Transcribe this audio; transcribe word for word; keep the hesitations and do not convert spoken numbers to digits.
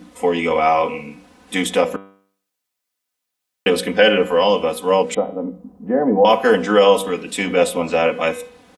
before you go out and do stuff. It was competitive for all of us. We're all trying. Jeremy Walker and Drew Ellis were the two best ones at it by